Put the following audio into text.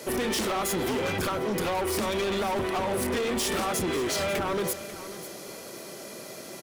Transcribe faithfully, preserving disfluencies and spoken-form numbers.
Auf den Straßen wir tranken drauf, sangen laut auf den Straßen. Ich kam ins